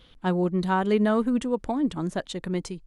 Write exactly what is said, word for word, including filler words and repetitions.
I wouldn't hardly know who to appoint on such a committee.